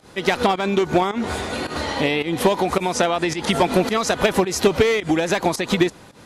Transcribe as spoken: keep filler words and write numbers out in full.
Les cartons à vingt-deux points. Et une fois qu'on commence à avoir des équipes en confiance, après il faut les stopper. Et Boulazac, on sait qu'il